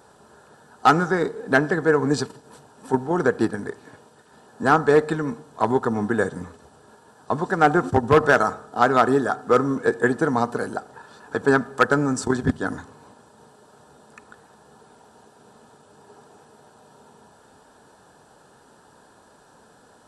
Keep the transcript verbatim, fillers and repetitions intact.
അന്നത് രണ്ട് പേരെ ഒന്നിച്ച് ഫുട്ബോൾ തട്ടിയിട്ടുണ്ട്. ഞാൻ ബാക്കിലും അബൂക്ക മുമ്പിലായിരുന്നു. അബൂക്ക നല്ലൊരു ഫുട്ബോൾ പ്ലെയറാണ്, ആരും അറിയില്ല, വെറും എഡിറ്റർ മാത്രമല്ല. ഇപ്പം ഞാൻ പെട്ടെന്ന് സൂചിപ്പിക്കുകയാണ്.